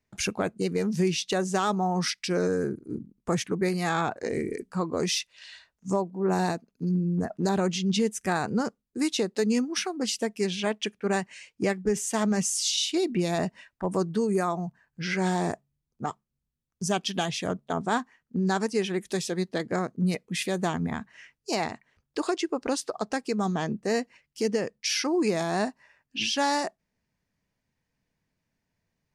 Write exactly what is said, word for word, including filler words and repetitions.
na przykład, nie wiem, wyjścia za mąż, czy poślubienia kogoś, w ogóle narodzin dziecka. No wiecie, to nie muszą być takie rzeczy, które jakby same z siebie powodują, że no, zaczyna się od nowa, nawet jeżeli ktoś sobie tego nie uświadamia. Nie. Tu chodzi po prostu o takie momenty, kiedy czuję, że